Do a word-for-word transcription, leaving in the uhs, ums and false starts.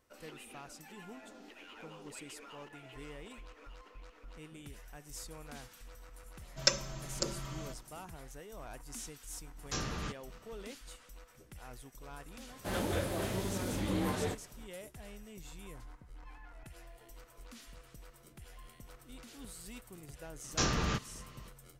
interface de root, como vocês podem ver aí, ele adiciona essas duas barras aí, ó, a de cento e cinquenta que é o colete, azul clarinho, né? E essas que é a energia. E os ícones das áreas